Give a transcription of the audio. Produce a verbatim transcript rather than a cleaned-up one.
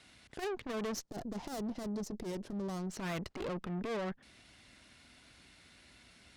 Frank noticed that the head had disappeared from alongside the open door.